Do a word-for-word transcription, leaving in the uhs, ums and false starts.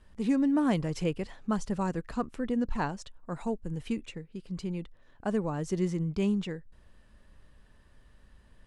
"The human mind, I take it, must have either comfort in the past or hope in the future," he continued. "Otherwise it is in danger."